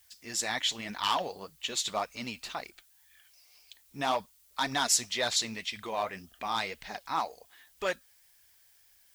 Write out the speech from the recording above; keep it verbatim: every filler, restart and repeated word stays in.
is actually an owl of just about any type. Now, I'm not suggesting that you go out and buy a pet owl, but